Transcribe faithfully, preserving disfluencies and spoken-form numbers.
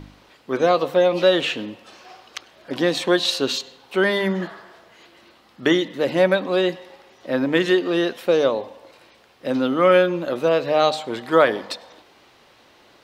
without a foundation, against which the stream beat vehemently, and immediately it fell, and the ruin of that house was great.